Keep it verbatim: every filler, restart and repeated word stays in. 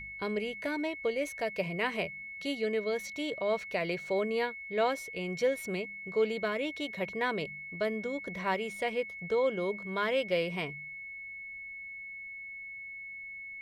अमरीका में पुलिस का कहना है कि university of California, Los Angeles में गोलीबारी की घटना में बंदूकधारी सहित दो लोग मारे गए हैं।